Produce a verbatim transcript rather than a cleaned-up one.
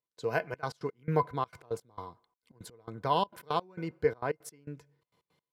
So hat man das schon immer gemacht als Mann. Und solange da die Frauen nicht bereit sind,